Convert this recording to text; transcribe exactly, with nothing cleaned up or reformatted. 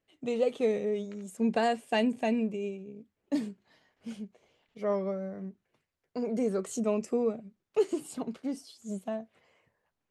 Déjà qu'ils sont pas fans, fans des genre, heu, des occidentaux, heu, si en plus tu dis ça.